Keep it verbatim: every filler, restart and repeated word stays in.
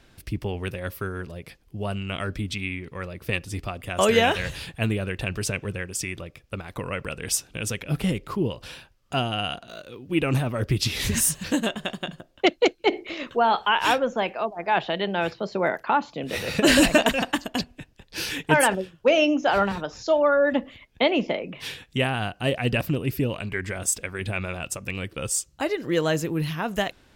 People were there for like one R P G or like fantasy podcast oh, or yeah? another, and the other ten percent were there to see like the McElroy brothers. And I was like, okay, cool. Uh, we don't have R P Gs. Well, I, I was like, oh my gosh, I didn't know I was supposed to wear a costume to this. I don't have wings. I don't have a sword, anything. Yeah, I, I definitely feel underdressed every time I'm at something like this. I didn't realize it would have that